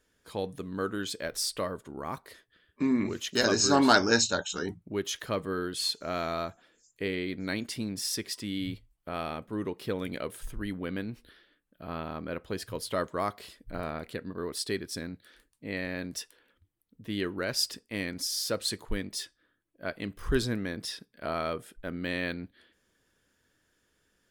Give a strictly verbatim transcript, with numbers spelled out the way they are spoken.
called The Murders at Starved Rock. Mm, which yeah, covers, this is on my list, actually. Which covers uh, a nineteen sixty uh, brutal killing of three women um, at a place called Starved Rock. Uh, I can't remember what state it's in. And the arrest and subsequent uh, imprisonment of a man